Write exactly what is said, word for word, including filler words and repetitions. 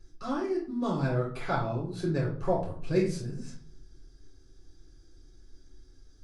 I admire cows in their proper places.